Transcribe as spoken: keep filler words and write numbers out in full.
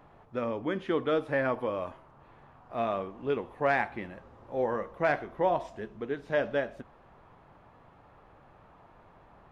The windshield does have a, a little crack in it, or a crack across it, but it's had that since